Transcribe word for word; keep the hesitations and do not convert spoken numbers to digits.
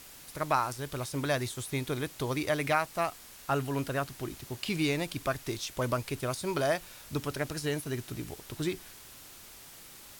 La base per l'assemblea dei sostenitori elettori è legata al volontariato politico. Chi viene, chi partecipa ai banchetti all'assemblea dopo tre presenze ha diritto di voto. Così